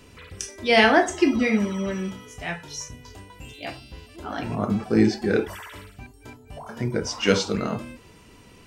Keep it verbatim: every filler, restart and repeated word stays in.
Yeah, let's keep doing one steps. Yep, I like it. Come on, please get... I think that's just enough.